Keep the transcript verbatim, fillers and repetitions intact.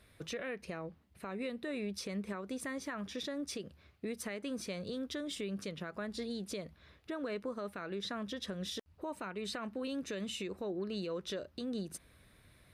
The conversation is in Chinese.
之二条，法院对于前条第三项之申请，于裁定前应征询检察官之意见，认为不合法律上之程式或法律上不应准许或无理由者，应以